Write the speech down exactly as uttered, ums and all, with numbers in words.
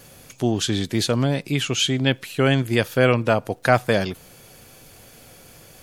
που συζητήσαμε ίσως είναι πιο ενδιαφέροντα από κάθε άλλη.